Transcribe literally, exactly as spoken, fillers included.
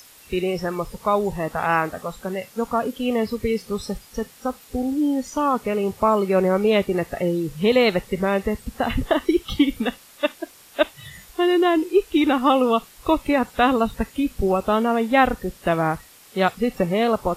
pidin semmoista kauheata ääntä, koska ne joka ikinen supistus, se, se sattuu niin saakelin paljon, ja mä mietin, että ei helvetti, mä en tee tätä enää ikinä. Mä en enää ikinä halua kokea tällaista kipua, tää on aivan järkyttävää. Ja sit se helpot,